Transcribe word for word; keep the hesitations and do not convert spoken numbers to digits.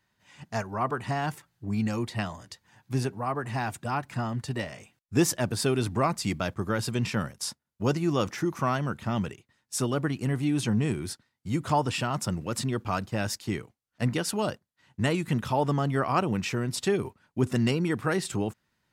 At Robert Half, we know talent. Visit robert half dot com today. This episode is brought to you by Progressive Insurance. Whether you love true crime or comedy, celebrity interviews or news, you call the shots on what's in your podcast queue. And guess what? Now you can call them on your auto insurance too with the Name Your Price tool.